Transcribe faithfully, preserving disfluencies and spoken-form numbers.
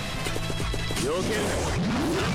避けるな。